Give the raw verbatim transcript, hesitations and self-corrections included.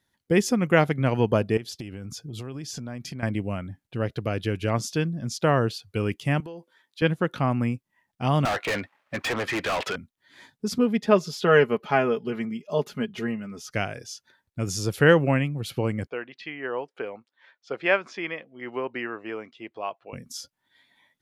Based on a graphic novel by Dave Stevens, it was released in nineteen ninety-one, directed by Joe Johnston, and stars Billy Campbell, Jennifer Connelly, Alan Arkin, and Timothy Dalton. This movie tells the story of a pilot living the ultimate dream in the skies. Now, this is a fair warning. We're spoiling a thirty-two-year-old film, so if you haven't seen it, we will be revealing key plot points.